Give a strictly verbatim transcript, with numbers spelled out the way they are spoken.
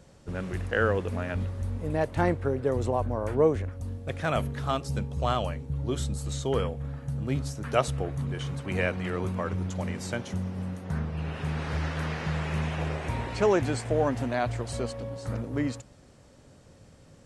And then we'd harrow the land. In that time period, there was a lot more erosion. That kind of constant plowing loosens the soil and leads to the Dust Bowl conditions we had in the early part of the twentieth century. Tillage is foreign to natural systems, and it leads to